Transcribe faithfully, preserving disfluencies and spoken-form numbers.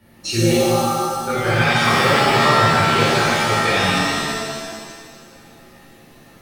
ชีวิตตั้งแต่นักข่าวเริ่มมีข้อสงสัยเกี่ยวกับโปรแกรม